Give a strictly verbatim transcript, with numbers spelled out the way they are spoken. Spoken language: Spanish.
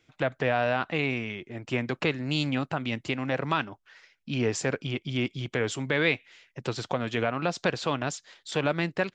La empleada, eh, entiendo que el niño también tiene un hermano y ese, y, y- y- pero es un bebé. Entonces, cuando llegaron las personas, solamente